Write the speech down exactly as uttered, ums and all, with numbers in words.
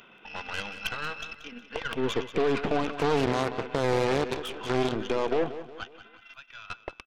on my own terms. Here's a three point three microfarad, reading double.